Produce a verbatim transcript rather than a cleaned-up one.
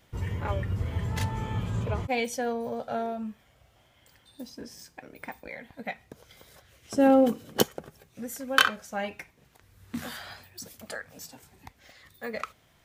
Oh. Okay, so, um, this is gonna be kind of weird. Okay. So, this is what it looks like. Ugh, there's like dirt and stuff. Okay.